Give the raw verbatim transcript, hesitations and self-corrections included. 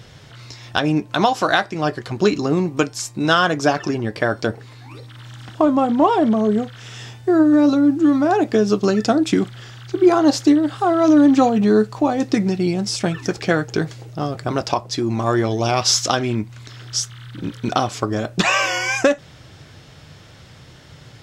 I mean, I'm all for acting like a complete loon, but it's not exactly in your character. My, my, my, Mario. You're rather dramatic as of late, aren't you? To be honest, dear, I rather enjoyed your quiet dignity and strength of character. Okay, I'm gonna talk to Mario last. I mean, ah, forget it.